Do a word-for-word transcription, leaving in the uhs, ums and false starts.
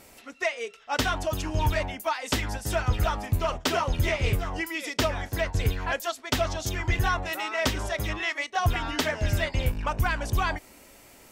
Pathetic, I done told you already, but it seems that certain clubs in don't, don't get it. Your music don't reflect it, and just because you're screaming London in every second lyric, don't mean you represent it. My grammar's grimy.